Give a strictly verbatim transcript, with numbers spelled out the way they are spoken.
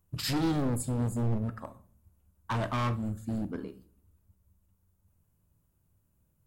Dreams using water, I argue feebly.